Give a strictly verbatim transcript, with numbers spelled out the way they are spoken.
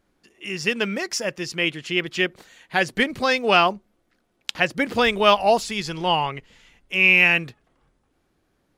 is in the mix at this major championship, has been playing well, has been playing well all season long, and